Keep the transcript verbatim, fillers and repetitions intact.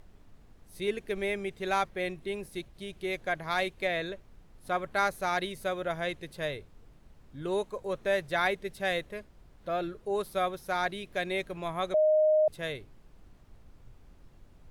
सिल्कमे Mithila painting सिक्कीके कढ़ाइ कयल सभटा साड़ीसभ रहैत छै, लोक ओतय जाइत छथि तऽ ओसभ साड़ी कनेक महग छै।